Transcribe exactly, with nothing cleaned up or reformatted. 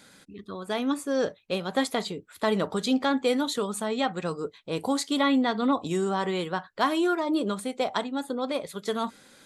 ありがとうございます。えー、私たちふたりの個人鑑定の詳細やブログ、えー、公式 ライン などの ユーアールエル は概要欄に載せてありますので、そちらの